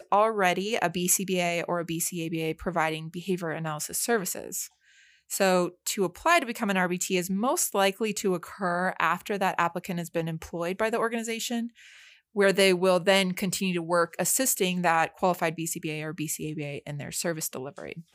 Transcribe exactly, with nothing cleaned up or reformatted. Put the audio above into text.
already a B C B A or a B C A B A providing behavior analysis services. So to apply to become an R B T is most likely to occur after that applicant has been employed by the organization, where they will then continue to work assisting that qualified B C B A or B C A B A in their service delivery.